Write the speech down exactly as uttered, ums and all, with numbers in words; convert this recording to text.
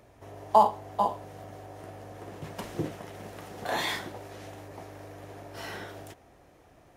어, 어.